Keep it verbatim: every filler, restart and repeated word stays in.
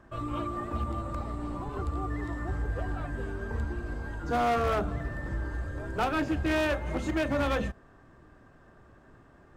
자, 나가실 때 조심해서 나가십시오.